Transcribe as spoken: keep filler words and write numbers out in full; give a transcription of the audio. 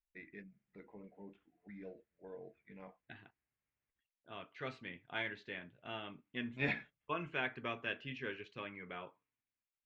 in the quote unquote real world, you know? Uh-huh. Uh, trust me, I understand. Um, and yeah. Fun fact about that teacher I was just telling you about,